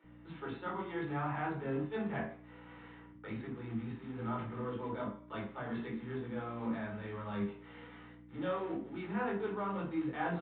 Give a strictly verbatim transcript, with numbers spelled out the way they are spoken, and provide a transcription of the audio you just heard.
for several years now has been fintech. Basically, V Cs and entrepreneurs woke up like five or six years ago and they were like, you know, we've had a good run with these ad